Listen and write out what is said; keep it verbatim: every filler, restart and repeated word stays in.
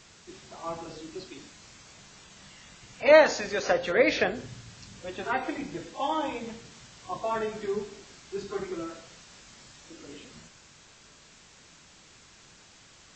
the R plus U plus P. S is your saturation, which is actually defined according to this particular equation.